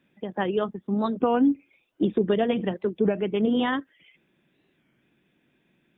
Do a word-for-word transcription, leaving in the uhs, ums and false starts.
gracias a Dios es un montón, y superó la infraestructura que tenía.